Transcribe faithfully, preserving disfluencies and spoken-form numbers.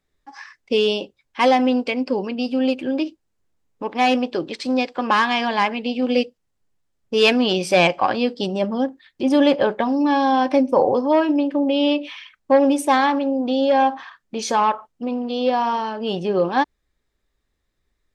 Thì hay là mình tranh thủ mình đi du lịch luôn đi, một ngày mình tổ chức sinh nhật còn ba ngày còn lại mình đi du lịch, thì em nghĩ sẽ có nhiều kỷ niệm hơn. Đi du lịch ở trong uh, thành phố thôi, mình không đi không đi xa, mình đi uh, resort, mình đi uh, nghỉ dưỡng á.